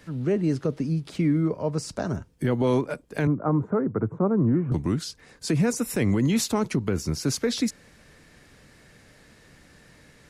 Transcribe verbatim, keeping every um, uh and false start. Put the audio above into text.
really has got the E Q of a spanner. Yeah, well, and I'm sorry, but it's not unusual, Bruce. So here's the thing. When you start your business, especially